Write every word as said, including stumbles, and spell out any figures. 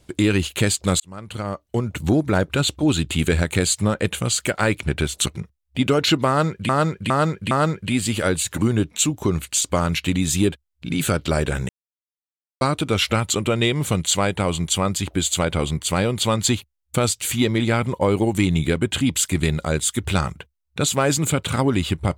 Erich Kästners Mantra „Und wo bleibt das Positive, Herr Kästner?“ etwas Geeignetes zu tun. Die Deutsche Bahn, die Bahn, die Bahn, die Bahn, die sich als grüne Zukunftsbahn stilisiert, liefert leider nicht. Erwartet das Staatsunternehmen von zweitausendzwanzig bis zweitausendzweiundzwanzig fast vier Milliarden Euro weniger Betriebsgewinn als geplant. Das weisen vertrauliche Papiere